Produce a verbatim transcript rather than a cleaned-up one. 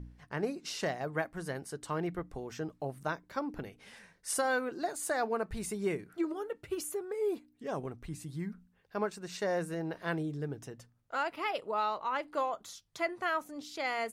and each share represents a tiny proportion of that company. So let's say I want a piece of you. You want a piece of me? Yeah, I want a piece of you. How much are the shares in Annie Limited? Okay, well, I've got ten thousand shares